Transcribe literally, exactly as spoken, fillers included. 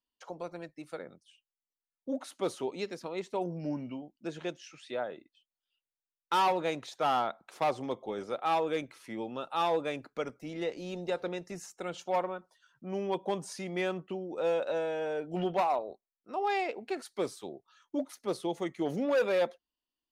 completamente diferentes. O que se passou... E atenção, este é o mundo das redes sociais. Há alguém que está, que faz uma coisa, há alguém que filma, há alguém que partilha e imediatamente isso se transforma num acontecimento uh, uh, global. Não é? O que é que se passou? O que se passou foi que houve um adepto